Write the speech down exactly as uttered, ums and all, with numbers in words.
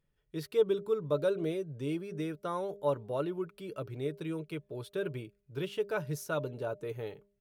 इसके बिल्कुल बगल में, देवी देवताओं और बॉलीवुड की अभिनेत्रियों के पोस्टर भी, दृश्य का हिस्सा बन जाते हैं.